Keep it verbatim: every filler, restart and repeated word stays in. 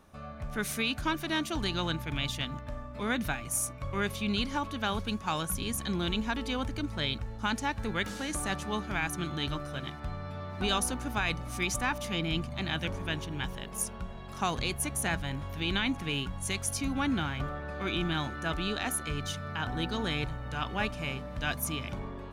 For free confidential legal information or advice, or if you need help developing policies and learning how to deal with a complaint, contact the Workplace Sexual Harassment Legal Clinic. We also provide free staff training and other prevention methods. Call eight six seven, three nine three, six two one nine or email w s h at legal aid dot y k dot c a.